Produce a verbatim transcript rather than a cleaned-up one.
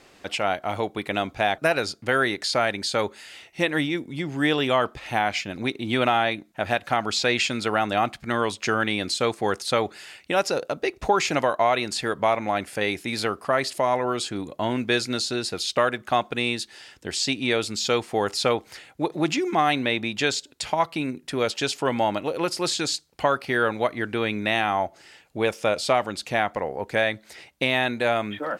which I, I hope we can unpack. That is very exciting. So, Henry, you you really are passionate. We, you and I have had conversations around the entrepreneurial journey and so forth. So, you know, that's a, a big portion of our audience here at Bottom Line Faith. These are Christ followers who own businesses, have started companies, they're C E Os and so forth. So, w- would you mind maybe just talking to us just for a moment? Let's let's just park here on what you're doing now with uh, Sovereign's Capital, okay? And um, sure.